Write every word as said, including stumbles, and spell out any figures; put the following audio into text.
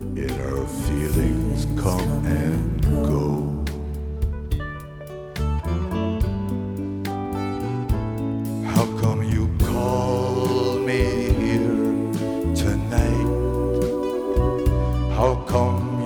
In our feelings come and go. How come you call me here tonight? How come